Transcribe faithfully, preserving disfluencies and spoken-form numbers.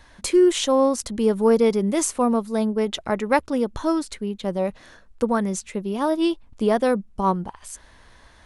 Two shoals to be avoided in this form of language are directly opposed to each other. The one is triviality, the other bombast.